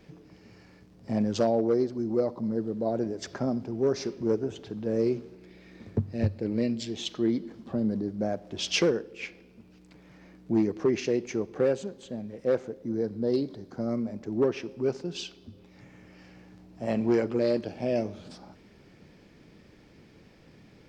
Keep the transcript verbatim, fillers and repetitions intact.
And as always, we welcome everybody that's come to worship with us today at the Lindsay Street Primitive Baptist Church. We appreciate your presence and the effort you have made to come and to worship with us. And we are glad to have